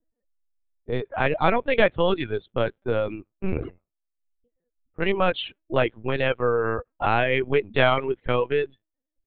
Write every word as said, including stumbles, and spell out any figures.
it, I, I don't think I told you this, but um, pretty much like whenever I went down with COVID,